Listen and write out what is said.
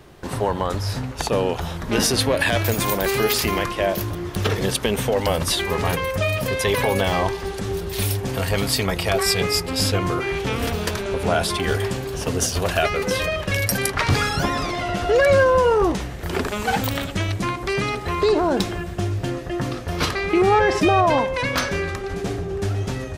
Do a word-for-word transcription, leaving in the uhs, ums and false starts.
Four months. So this is what happens when I first see my cat. And it's been four months. It's April now. And I haven't seen my cat since December of last year. So this is what happens. Hello! Leon! You are small!